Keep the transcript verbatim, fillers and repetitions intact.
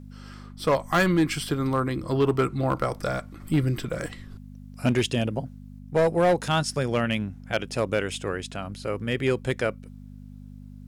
So I'm interested in learning a little bit more about that even today. Understandable. Well, we're all constantly learning how to tell better stories, Tom, so maybe you'll pick up